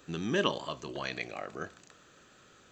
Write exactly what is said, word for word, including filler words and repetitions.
in the middle of the winding arbor.